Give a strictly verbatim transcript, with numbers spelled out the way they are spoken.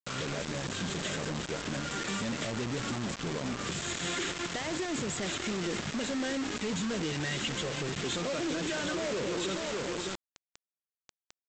kimse çıkarmak yapmıyor. Yani edebiyatla mutlu olmak. Bəzən isə səs-küylü. Məsələn, mənim vecimə deyil, mən kimsə oxuyur. Oxuyur, canım oxuyur.